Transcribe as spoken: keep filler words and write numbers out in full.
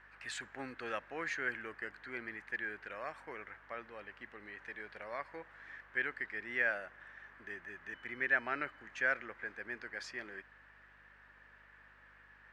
que su punto de apoyo es lo que actúa el Ministerio de Trabajo, el respaldo al equipo del Ministerio de Trabajo, pero que quería de, de, de primera mano escuchar los planteamientos que hacían los